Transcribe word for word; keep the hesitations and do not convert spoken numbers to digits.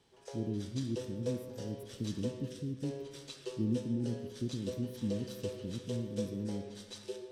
wurde hier Tages als Präsident bestätigt. Wenige Monate später, am fünften März, verstarb er an seiner